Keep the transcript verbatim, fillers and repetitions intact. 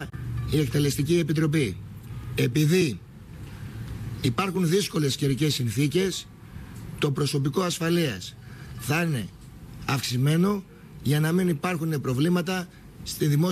η Εκτελεστική Επιτροπή, επειδή υπάρχουν δύσκολες καιρικές συνθήκες, το προσωπικό ασφαλείας θα είναι αυξημένο για να μην υπάρχουν προβλήματα στη δημόσια